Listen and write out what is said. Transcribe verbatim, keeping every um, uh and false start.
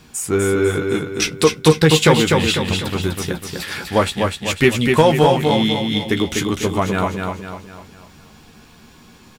To, to teściowy wymyślił tą tradycję. Właśnie, właśnie śpiewnikowo i, i tego przygotowania